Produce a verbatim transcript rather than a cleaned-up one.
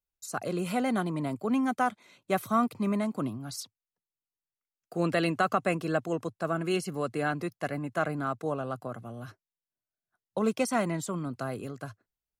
eli Helena-niminen kuningatar ja Frank-niminen kuningas. Kuuntelin takapenkillä pulputtavan viisivuotiaan tyttäreni tarinaa puolella korvalla. Oli kesäinen sunnuntai-ilta,